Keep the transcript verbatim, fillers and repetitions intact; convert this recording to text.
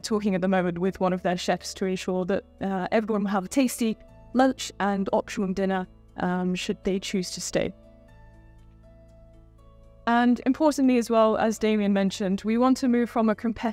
talking at the moment with one of their chefs to ensure that uh, everyone will have a tasty lunch and optional dinner um, should they choose to stay. And importantly as well, as Damien mentioned, we want to move from a competitive